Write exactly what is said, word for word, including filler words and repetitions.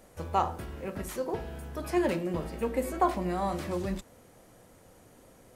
썼다 이렇게 쓰고 또 책을 읽는 거지. 이렇게 쓰다 보면 결국엔